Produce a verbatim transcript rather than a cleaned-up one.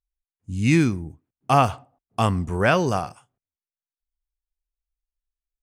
U, a, umbrella.